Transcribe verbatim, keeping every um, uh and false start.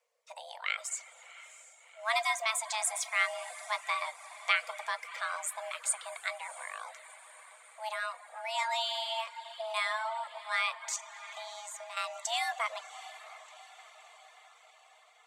to the U S. One of those messages is from what the back of the book calls the Mexican underworld. We don't really know what these men do, but